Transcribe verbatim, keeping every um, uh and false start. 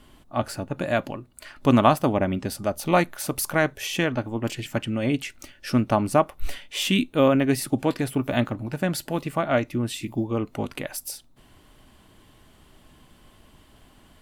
axată pe Apple. Până la asta vă reamintesc să dați like, subscribe, share dacă vă place ce facem noi aici și un thumbs up și uh, ne găsiți cu podcastul pe Anchor punct f m, Spotify, iTunes și Google Podcasts.